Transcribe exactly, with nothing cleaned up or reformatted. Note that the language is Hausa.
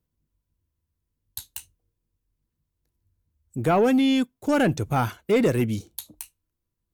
Ga wani koren tufa ɗaya da rabi.